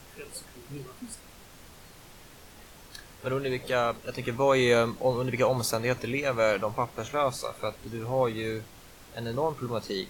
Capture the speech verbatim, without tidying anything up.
Men under vilka, jag tänker, vad är, under vilka omständigheter lever de papperslösa? För att du har ju en enorm problematik